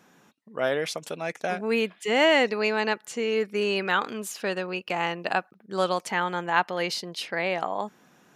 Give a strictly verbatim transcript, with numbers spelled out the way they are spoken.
right? Or something like that? We did. We went up to the mountains for the weekend, up a little town on the Appalachian Trail.